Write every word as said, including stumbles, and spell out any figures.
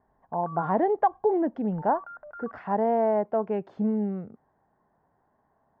어, 마른 떡국 느낌인가? 그 가래떡에 김